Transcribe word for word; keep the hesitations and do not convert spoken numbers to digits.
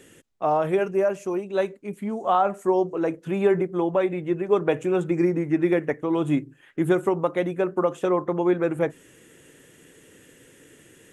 Uh, here they are showing like if you are from like three-year diploma in engineering or bachelor's degree in engineering and technology, if you're from mechanical, production, automobile manufacturing,